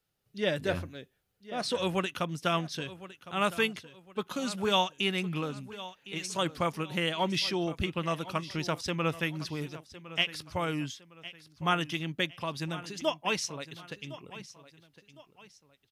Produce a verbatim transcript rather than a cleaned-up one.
Yeah, definitely. Yeah. That's sort of what it comes down to. And I think because we are in England, it's so prevalent here. I'm sure people in other countries have similar things with ex-pros managing in big clubs in them. It's not isolated to England.